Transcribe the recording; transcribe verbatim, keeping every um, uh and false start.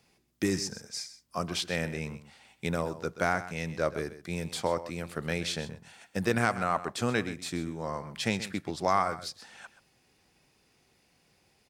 business, understanding, you know, the back end of it, being taught the information, and then having an opportunity to um, change people's lives.